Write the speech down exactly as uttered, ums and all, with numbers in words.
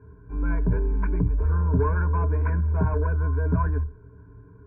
fact that you speak the true word about the inside, whether than all your